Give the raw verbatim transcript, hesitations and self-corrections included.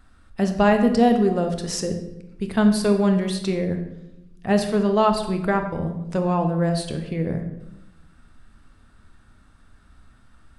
As by the dead we love to sit, become so wonders dear, as for the lost we grapple, though all the rest are here.